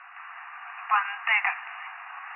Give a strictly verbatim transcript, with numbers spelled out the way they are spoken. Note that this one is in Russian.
Пантера.